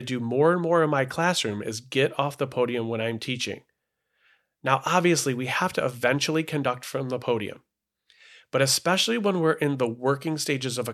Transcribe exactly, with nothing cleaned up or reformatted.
do more and more in my classroom is get off the podium when I'm teaching. Now, obviously, we have to eventually conduct from the podium. But especially when we're in the working stages of a